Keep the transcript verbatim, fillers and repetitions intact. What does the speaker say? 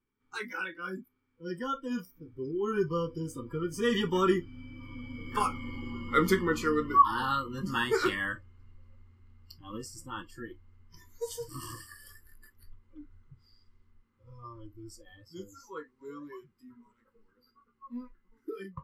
I got it, guys. I got this. Don't worry about this. I'm coming to save you, buddy. Fuck. I'm taking my chair with me. Uh, with my chair. At least it's not a tree. Oh, this ass. This is like literally a demonic horse. Like,